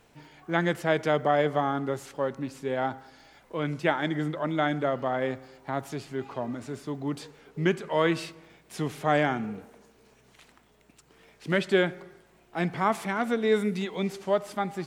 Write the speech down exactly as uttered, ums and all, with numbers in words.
lange Zeit dabei waren. Das freut mich sehr. Und ja, einige sind online dabei. Herzlich willkommen. Es ist so gut, mit euch zu feiern. Ich möchte ein paar Verse lesen, die uns vor zwanzig